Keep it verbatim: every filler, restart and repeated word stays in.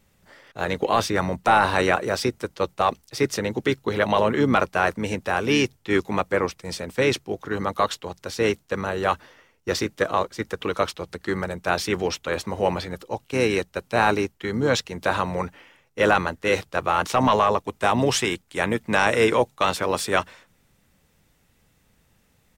ää, niin kuin asia mun päähän ja, ja sitten tota, sit se niin kuin pikkuhiljaa mä aloin ymmärtää, että mihin tämä liittyy, kun mä perustin sen Facebook-ryhmän kaksituhattaseitsemän ja, ja sitten, a, sitten tuli kaksituhattakymmenen tämä sivusto ja sitten mä huomasin, että okei, että tämä liittyy myöskin tähän mun elämän tehtävään samalla lailla kuin tämä musiikki ja nyt nämä ei olekaan sellaisia